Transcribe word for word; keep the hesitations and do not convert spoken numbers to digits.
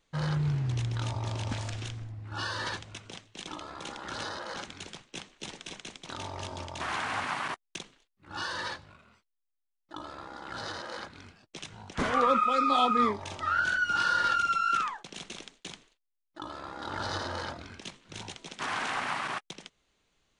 want my mommy.